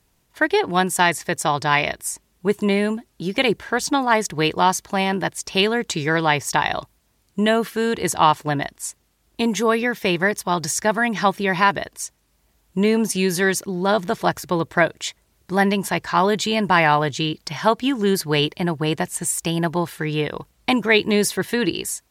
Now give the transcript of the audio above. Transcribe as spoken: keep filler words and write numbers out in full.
Forget one-size-fits-all diets. With Noom, you get a personalized weight loss plan that's tailored to your lifestyle. No food is off-limits. Enjoy your favorites while discovering healthier habits. Noom's users love the flexible approach, blending psychology and biology to help you lose weight in a way that's sustainable for you. And great news for foodies.